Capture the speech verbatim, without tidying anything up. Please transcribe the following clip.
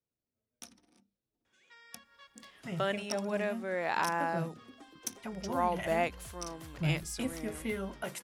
funny or whatever, I draw back from And if you answering. feel like